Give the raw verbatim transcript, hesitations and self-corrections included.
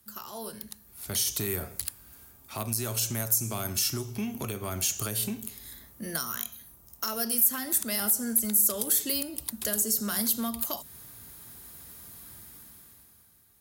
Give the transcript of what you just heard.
Kauen. Verstehe. Haben Sie auch Schmerzen beim Schlucken oder beim Sprechen? Nein, aber die Zahnschmerzen sind so schlimm, dass ich manchmal koche.